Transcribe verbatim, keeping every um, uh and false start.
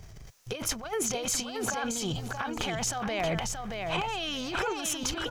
It's Wednesday, it's so you've Wednesday, got me. So you've got I'm me. Carousel Baird. Carousel Baird. Hey, you can hey, listen to me